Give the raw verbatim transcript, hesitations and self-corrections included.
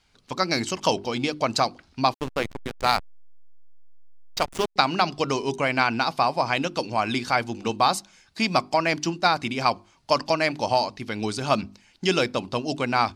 và các ngành xuất khẩu có ý nghĩa quan trọng mà phương Tây không nhận ra. Trong suốt tám năm quân đội Ukraine nã pháo vào hai nước Cộng hòa ly khai vùng Donbass, khi mà con em chúng ta thì đi học, còn con em của họ thì phải ngồi dưới hầm, như lời Tổng thống Ukraine